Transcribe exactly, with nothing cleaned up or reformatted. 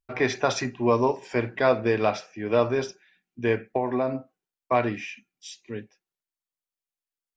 El parque está situado cerca de las ciudades de Portland, Parrish, St.